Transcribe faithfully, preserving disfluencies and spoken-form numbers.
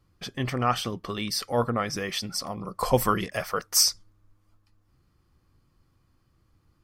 international police organizations on recovery efforts.